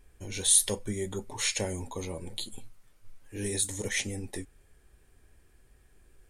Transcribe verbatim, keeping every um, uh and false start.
że stopy jego puszczają korzonki, że jest wrośnięty